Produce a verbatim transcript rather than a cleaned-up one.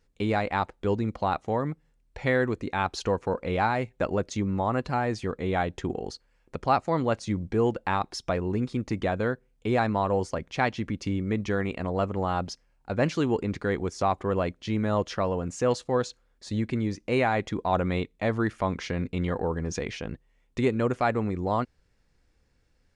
A I app building platform paired with the App Store for A I that lets you monetize your A I tools. The platform lets you build apps by linking together A I models like ChatGPT, Midjourney, and Eleven Labs. Eventually will integrate with software like Gmail, Trello, and Salesforce, so you can use A I to automate every function in your organization. To get notified when we launch,